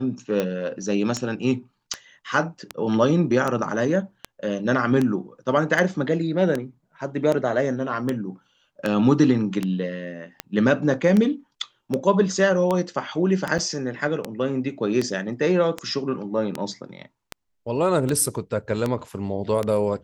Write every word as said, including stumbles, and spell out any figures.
في زي مثلًا إيه، حد أونلاين بيعرض عليّا آآ إن أنا أعمل له طبعًا أنت عارف مجالي مدني، حد بيعرض عليّا إن أنا أعمل له آآ modeling ل لمبنى كامل مقابل سعر هو يدفعه لي، فحاسس إن الحاجة الأونلاين دي كويسة يعني، أنت إيه رأيك في الشغل الأونلاين أصلًا يعني؟ والله أنا لسه كنت هاكلمك في الموضوع دوّة،